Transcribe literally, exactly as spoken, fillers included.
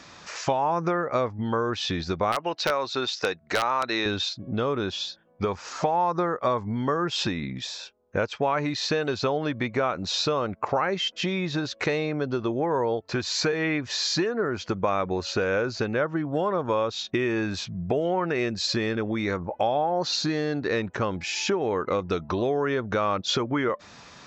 Father of mercies. The Bible tells us that God is, notice, the Father of mercies. That's why he sent his only begotten Son. Christ Jesus came into the world to save sinners, the Bible says, and every one of us is born in sin, and we have all sinned and come short of the glory of God. So we are